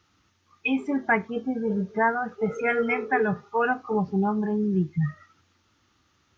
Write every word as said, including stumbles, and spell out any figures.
Es el paquete dedicado especialmente a los foros como su nombre indica.